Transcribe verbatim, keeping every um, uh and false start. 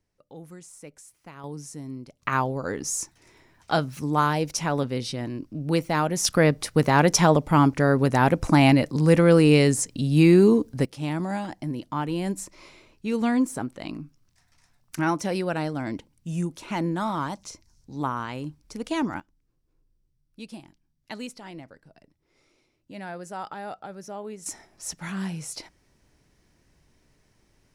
Over six thousand hours of live television without a script, without a teleprompter, without a plan. It literally is you, the camera, and the audience. You learn something. I'll tell you what I learned. You cannot lie to the camera. You can't. At least I never could. You know, I was I, I was always surprised